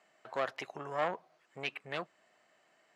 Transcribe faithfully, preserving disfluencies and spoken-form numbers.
Artikulu hau nik neuk